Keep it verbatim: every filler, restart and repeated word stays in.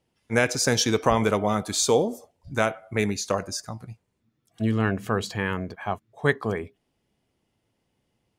And that's essentially the problem that I wanted to solve. That made me start this company. You learned firsthand how quickly